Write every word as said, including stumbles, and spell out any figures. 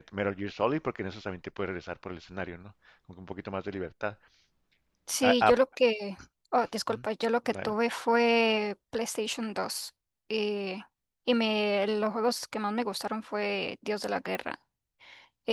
Metal Gear Solid, porque en eso también te puedes regresar por el escenario, ¿no? Como que un poquito más de libertad. Ah, Sí, ah, yo lo que, oh, ujú, disculpa, yo lo que vale. tuve fue PlayStation dos y, y me, los juegos que más me gustaron fue Dios de la Guerra.